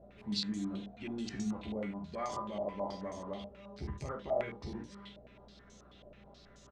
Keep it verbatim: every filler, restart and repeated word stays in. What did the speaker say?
kon si biir nag jël nañ seen matuwaay bu baax a baax a baax a baax a baax pour préparer pour